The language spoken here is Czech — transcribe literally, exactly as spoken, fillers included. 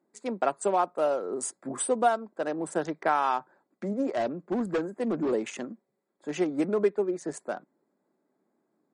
s tím pracovat způsobem, kterému se říká P D M, Pulse Density Modulation, což je jednobitový systém.